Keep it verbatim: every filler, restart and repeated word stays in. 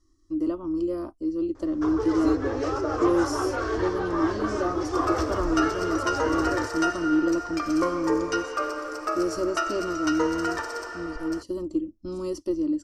de la familia. Eso literalmente ya los, los animales, las mascotas para uno son esas, son la familia, la compañía, uno de seres que nos van a, nos han hecho sentir muy especiales.